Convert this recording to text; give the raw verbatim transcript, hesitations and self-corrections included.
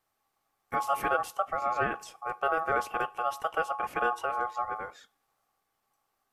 Els diferents tipus d'ocells depenen de les característiques de la preferència dels oïdors.